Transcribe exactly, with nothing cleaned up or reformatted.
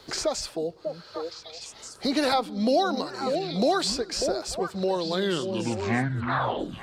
successful, he could have more money, more success with more land.